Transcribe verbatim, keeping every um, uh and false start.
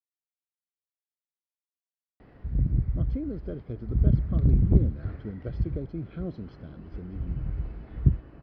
Our team has dedicated the best part of a year now to investigating housing standards in the U K.